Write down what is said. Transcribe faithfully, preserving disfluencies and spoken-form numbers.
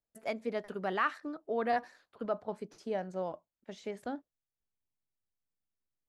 entweder drüber lachen oder drüber profitieren, so, verstehst du?